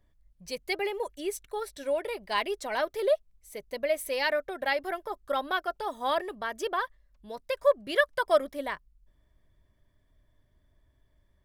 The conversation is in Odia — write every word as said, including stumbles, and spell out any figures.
ଯେତେବେଳେ ମୁଁ ଇଷ୍ଟ କୋଷ୍ଟ ରୋଡ଼୍‌ରେ ଗାଡ଼ି ଚଳାଉଥିଲି, ସେତେବେଳେ ସେୟାର୍ ଅଟୋ ଡ୍ରାଇଭରଙ୍କ କ୍ରମାଗତ ହର୍ଣ୍ଣ ବାଜିବା ମୋତେ ଖୁବ୍ ବିରକ୍ତ କରୁଥିଲା।